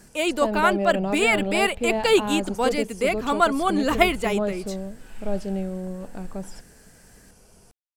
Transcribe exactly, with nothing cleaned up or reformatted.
एहि दोकान पर बेर बेर एकहि गीत बजैत देख हमर मोन लहरि जाइत अछि।